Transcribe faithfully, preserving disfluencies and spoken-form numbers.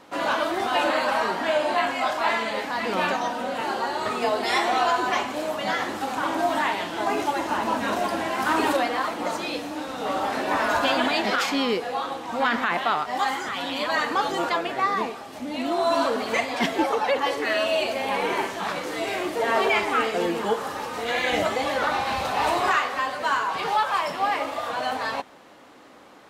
เดี๋ยวนะถ่ายคู่ไม่ได้คู่ถ่ายอ่ะไม่เข้าไปถ่ายสวยแล้วชี่แกยังไม่ถ่ายชี่เมื่อวานถ่ายเปล่าเมื่อวานถ่ายแล้วเมื่อคืนจำไม่ได้มีรูปอยู่ในนั้นถ่ายที่เนี่ยถ่ายตื่นปุ๊บได้เลยป่ะถ่ายทันหรือเปล่าพี่ว่าถ่ายด้วย